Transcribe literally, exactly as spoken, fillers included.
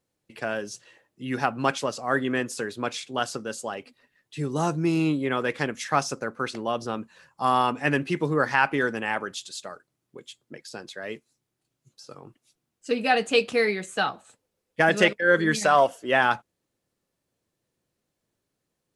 because you have much less arguments. There's much less of this, like, do you love me? You know, they kind of trust that their person loves them. Um, and then people who are happier than average to start, which makes sense, right? So, so you got to take care of yourself. Got to take care of yourself. Yeah.